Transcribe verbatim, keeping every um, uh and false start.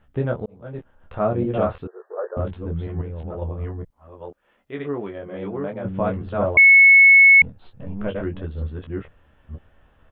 Dinatli Tari Justice right to the memory of Malahomi. Everywhere we may, we're going to find himself and patriotism.